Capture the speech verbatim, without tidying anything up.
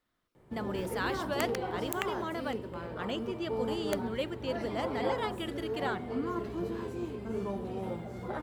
நம்முடைய சாஸ்வத் அறிவாளி மாணவன். அனைத்து இந்திய பொறியியல் நுழைவுத் தேர்வுல நல்ல ரேங்க் எடுத்திருக்கிறான்.